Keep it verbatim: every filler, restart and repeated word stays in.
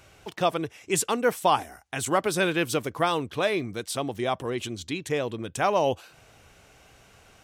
Coven is under fire as representatives of the Crown claim that some of the operations detailed in the tell-all